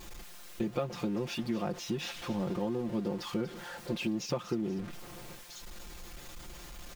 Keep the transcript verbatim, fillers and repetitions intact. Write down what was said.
Les peintres non figuratifs, pour un grand nombre d'entre eux, ont une histoire commune.